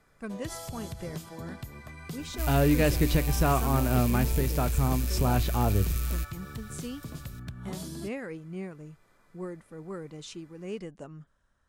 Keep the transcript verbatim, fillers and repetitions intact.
From this point, therefore, we show uh, you guys can check us out on uh, myspace.com slash Ovid. From infancy, and very nearly word for word as she related them.